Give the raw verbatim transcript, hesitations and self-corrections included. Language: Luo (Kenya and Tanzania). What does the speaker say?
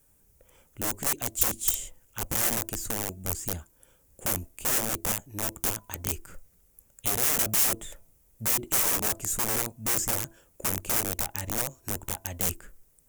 Lokri achich apaya Kisumu Busia kuom kilomita nukta adek. E roundabout bed e Kisumu Busia kuom kilomita ariyo nukta adek.